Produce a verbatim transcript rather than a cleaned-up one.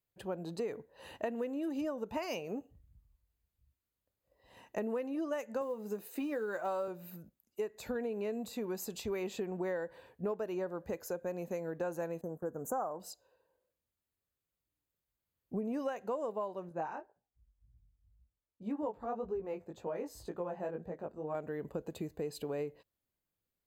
one to do. And when you heal the pain, and when you let go of the fear of it turning into a situation where nobody ever picks up anything or does anything for themselves, when you let go of all of that, you will probably make the choice to go ahead and pick up the laundry and put the toothpaste away